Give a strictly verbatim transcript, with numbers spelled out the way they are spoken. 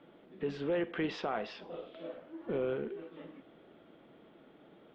is very precise. Uh,